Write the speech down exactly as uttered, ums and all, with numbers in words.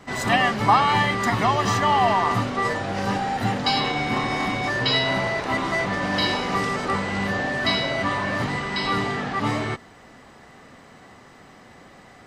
Stand by to go ashore.